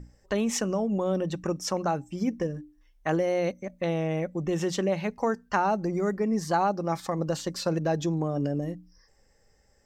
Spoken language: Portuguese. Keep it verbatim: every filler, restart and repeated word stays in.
potência não humana de produção da vida, ela é, é, o desejo ele é recortado e organizado na forma da sexualidade humana, né?